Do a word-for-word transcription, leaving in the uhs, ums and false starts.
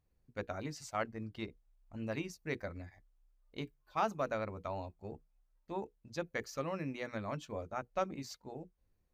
पैंतालीस से साठ दिन के अंदर ही स्प्रे करना है। एक खास बात अगर बताऊं आपको, तो जब पेक्सलोन इंडिया में लॉन्च हुआ था तब इसको